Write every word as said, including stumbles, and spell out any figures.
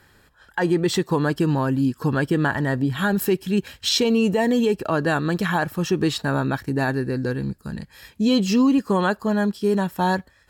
اگه بشه کمک مالی، کمک معنوی، هم فکری، شنیدن یک آدم، من که حرفاشو بشنوم وقتی درد دل داره میکنه، یه جوری کمک کنم که یه نفر